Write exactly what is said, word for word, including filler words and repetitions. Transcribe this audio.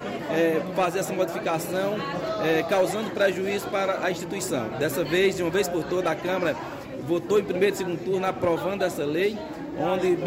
é, fazer essa modificação, é, causando prejuízo para a instituição. Dessa vez, de uma vez por todas, a Câmara votou em primeiro e segundo turno aprovando essa lei, onde